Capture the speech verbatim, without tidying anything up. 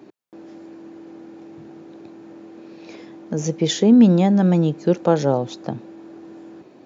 запиши меня на маникюр пожалуйста